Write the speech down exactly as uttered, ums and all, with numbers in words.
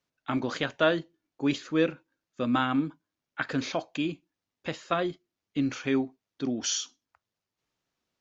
Amgylchiadau, gweithwyr, fy mam, ac yn llogi, pethau, unrhyw drws.